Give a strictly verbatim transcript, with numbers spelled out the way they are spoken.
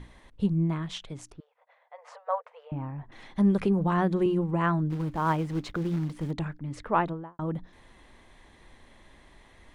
He gnashed his teeth, and smote the air, and looking wildly round with eyes which gleamed through the darkness, cried aloud,